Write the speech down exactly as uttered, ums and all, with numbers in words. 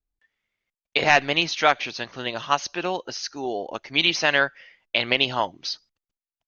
It had many structures including a hospital, a school, a community center, and many homes.